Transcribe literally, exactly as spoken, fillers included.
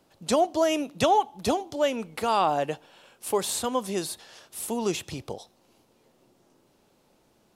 Don't blame, don't, don't blame God for some of his foolish people.